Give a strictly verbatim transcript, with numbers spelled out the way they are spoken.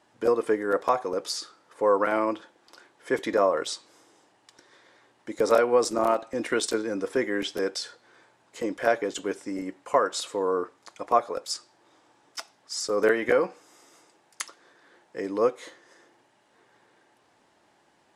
Build-A-Figure Apocalypse for around fifty dollars, because I was not interested in the figures that came packaged with the parts for Apocalypse. So there you go, a look